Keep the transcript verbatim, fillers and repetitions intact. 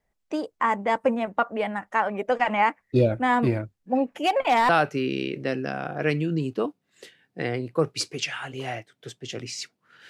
ada penyebab dia nakal gitu kan ya. Yeah, nah, yeah. mungkin ya stati del Regno Unito, eh, i corpi speciali, è tutto specialissimo.